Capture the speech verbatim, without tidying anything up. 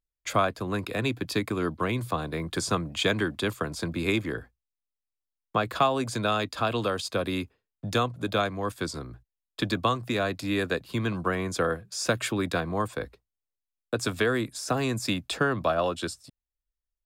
try to link any particular brain finding to some gender difference in behavior. My colleagues and I titled our study, Dump the Dimorphism, to debunk the idea that human brains are sexually dimorphic. That's a very science-y term biologists use.